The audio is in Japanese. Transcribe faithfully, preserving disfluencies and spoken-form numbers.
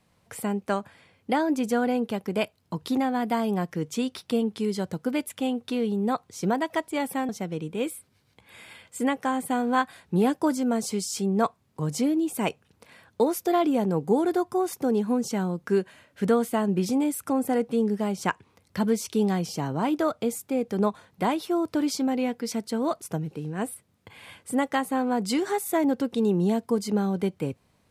さんとラウンジ常連客で沖縄大学地域研究所特別研究員の島田克也さんのしゃべりです。砂川さんは宮古島出身のごじゅうにさい、オーストラリアのゴールドコーストに本社を置く不動産ビジネスコンサルティング会社株式会社ワイドエステートの代表取締役社長を務めています。砂川さんはじゅうはっさいの時に宮古島を出て